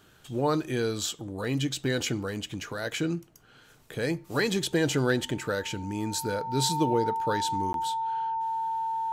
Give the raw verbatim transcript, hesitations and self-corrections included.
One is range expansion, range contraction. Okay, range expansion, range contraction means that this is the way that price moves.